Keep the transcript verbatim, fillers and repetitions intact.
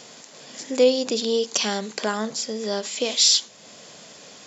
Lady can plant the fish.